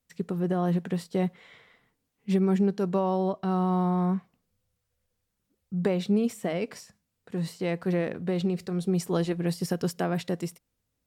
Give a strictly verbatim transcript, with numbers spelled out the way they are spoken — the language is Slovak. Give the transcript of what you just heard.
povedala, že proste, že možno to bol uh, bežný sex, proste akože bežný v tom zmysle, že proste sa to stáva štatisticky